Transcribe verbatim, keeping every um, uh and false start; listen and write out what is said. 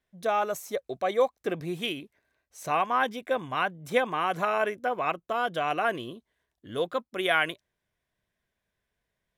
जालस्य उपयोक्तृभिः सामाजिकमाध्यमाधारितवार्ताजालानि लोकप्रियाणि।